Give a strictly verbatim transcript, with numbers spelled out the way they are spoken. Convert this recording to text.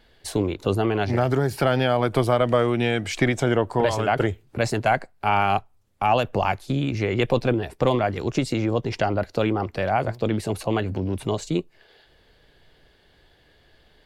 sumy. To znamená, že... Na druhej strane, ale to zarábajú nie štyridsať rokov, presne ale tak, tri. Presne tak. A, ale platí, že je potrebné v prvom rade učiť si životný štandard, ktorý mám teraz a ktorý by som chcel mať v budúcnosti.